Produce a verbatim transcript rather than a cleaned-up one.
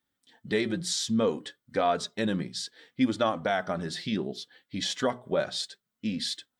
David smote God's enemies. He was not back on his heels. He struck west, east,